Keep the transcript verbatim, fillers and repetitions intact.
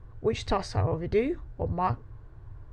which tasks are overdue or marked